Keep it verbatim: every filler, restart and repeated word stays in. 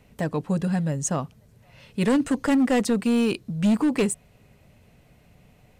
다고 보도하면서 이런 북한 가족이 미국에